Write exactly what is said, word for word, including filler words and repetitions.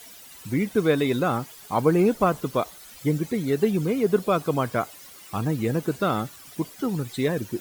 வீட்டு வேலையெல்லாம் அவளே பார்த்துப்பா, என்கிட்ட எதையுமே எதிர்பார்க்க மாட்டா. ஆனா எனக்கு தான் குற்ற உணர்ச்சியா இருக்கு.